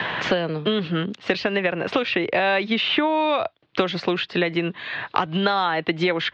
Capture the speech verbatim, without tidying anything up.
цену. Угу, совершенно верно. Слушай, еще тоже слушатель один, одна эта девушка